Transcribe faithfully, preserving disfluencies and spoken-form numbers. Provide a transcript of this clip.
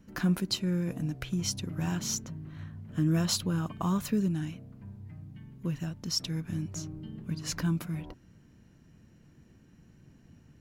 comforter and the peace to rest, and rest well all through the night without disturbance or discomfort.